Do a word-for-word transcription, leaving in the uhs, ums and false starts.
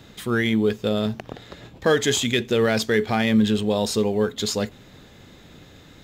free with uh, purchase. You get the Raspberry Pi image as well, so it'll work just like